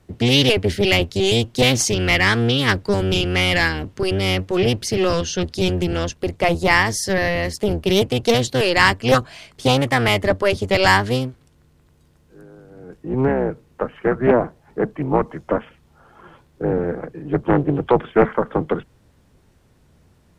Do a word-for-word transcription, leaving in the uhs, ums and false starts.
πλήρη επιφυλακή και σήμερα, μία ακόμη ημέρα που είναι πολύ ψηλός ο κίνδυνος πυρκαγιάς ε, στην Κρήτη και στο Ηράκλειο. Ποια είναι τα μέτρα που έχετε λάβει? Ε, είναι τα σχέδια ετοιμότητας ε, για την αντιμετώπιση έκτακτων περιστατικών